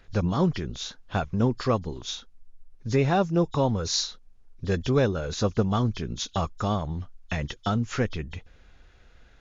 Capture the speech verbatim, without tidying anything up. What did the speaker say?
The mountains have no troubles. They have no commerce. The dwellers of the mountains are calm and unfretted.